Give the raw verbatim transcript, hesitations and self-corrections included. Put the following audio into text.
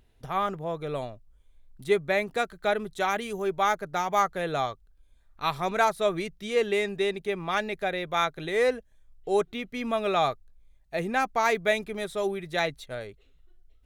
सावधान भऽ गेलहुँ जे बैंकक कर्मचारी होयबाक दावा कयलक आ हमरासँ वित्तीय लेनदेनकेँ मान्य करयबाक लेल ओ टी पी मँगलक। एहिना पाइ बैंकमेसँ उड़ि जाइत छैक।